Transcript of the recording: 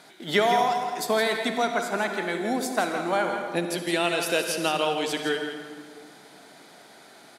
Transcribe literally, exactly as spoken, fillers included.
Yo soy el tipo de persona que me gusta lo nuevo. And to be honest, that's not always a good